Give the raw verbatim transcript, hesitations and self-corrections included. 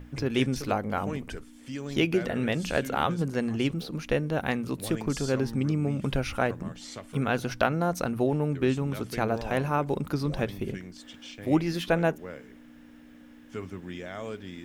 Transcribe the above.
Lebenslagenarmut. Hier gilt ein Mensch als arm, wenn seine Lebensumstände ein soziokulturelles Minimum unterschreiten, ihm also Standards an Wohnung, Bildung, sozialer Teilhabe und Gesundheit fehlen. Wo diese Standards